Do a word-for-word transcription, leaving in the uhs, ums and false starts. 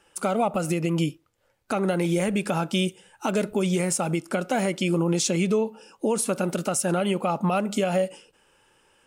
पुरस्कार वापस दे देंगी। कंगना ने यह भी कहा कि अगर कोई यह साबित करता है कि उन्होंने शहीदों और स्वतंत्रता सेनानियों का अपमान किया है